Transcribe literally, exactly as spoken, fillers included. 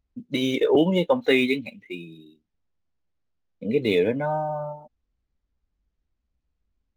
Đi uống với công ty chẳng hạn thì những cái điều đó nó